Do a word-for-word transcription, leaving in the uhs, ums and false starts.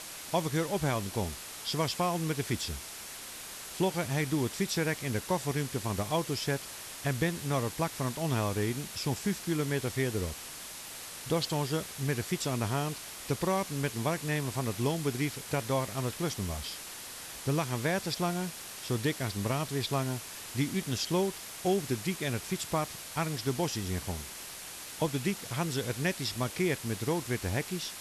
of ik haar ophelpen kon. Ze was falen met de fietsen. Vlogge hij doe het fietsenrek in de kofferruimte van de auto zet en ben naar het plak van het onheil reden, zo'n vijf kilometer verderop. Daar stond ze met de fiets aan de hand te praten met een werknemer van het loonbedrijf dat daar aan het klussen was. Er lagen waterslangen, zo dik als een brandweerslangen, die uit een sloot over de dik en het fietspad ergens de bosjes in gingen. Op de dik hadden ze het netjes markeerd met rood-witte hekjes